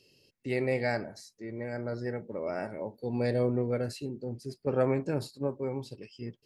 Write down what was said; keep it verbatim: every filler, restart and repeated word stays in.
tiene ganas, tiene ganas de ir a probar o comer a un lugar así, entonces pues realmente nosotros no podemos elegir.